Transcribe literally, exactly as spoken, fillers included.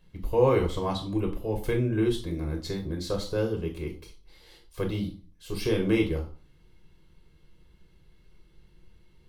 Vi prøver jo så meget som muligt at prøve at finde løsningerne til, men så stadigvæk ikke. Fordi sociale medier